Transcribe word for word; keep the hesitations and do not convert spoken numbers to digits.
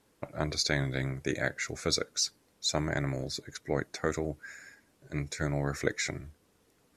not understanding the actual physics. Some animals exploit total internal reflection.